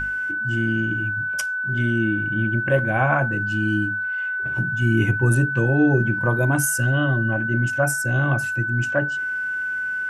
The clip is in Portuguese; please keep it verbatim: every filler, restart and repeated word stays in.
de, de empregada, de, de repositor, de programação, na área de administração, assistente administrativo.